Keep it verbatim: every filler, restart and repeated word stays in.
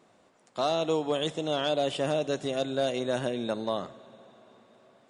قالوا بعثنا على شهادة أن لا إله إلا الله